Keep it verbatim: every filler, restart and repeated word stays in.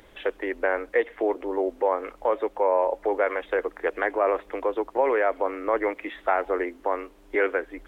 esetében egy fordulóban azok a polgármesterek, akiket megválasztunk, azok valójában nagyon kis százalékban élvezik